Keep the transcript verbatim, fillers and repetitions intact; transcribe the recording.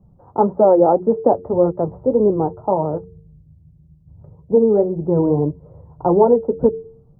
I'm sorry, y'all. I just got to work. I'm sitting in my car, getting ready to go in. I wanted to put